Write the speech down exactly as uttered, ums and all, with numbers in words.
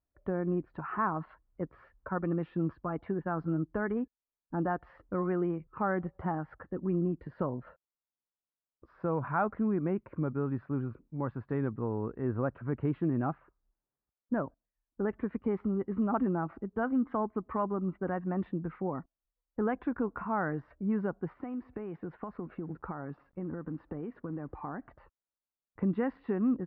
sector needs to halve its carbon emissions by two thousand thirty, and that's a really hard task that we need to solve. So how can we make mobility solutions more sustainable? Is electrification enough? No, electrification is not enough. It doesn't solve the problems that I've mentioned before. Electrical cars use up the same space as fossil-fueled cars in urban space when they're parked. Congestion is